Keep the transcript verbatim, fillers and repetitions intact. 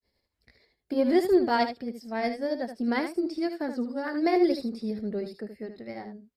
Wir wissen beispielsweise, dass die meisten Tierversuche an männlichen Tieren durchgeführt werden.